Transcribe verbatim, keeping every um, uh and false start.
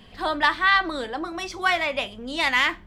เทอมละห้าหมื่นแล้วมึงไม่ช่วยอะไรเด็กอย่างเงี้ยนะ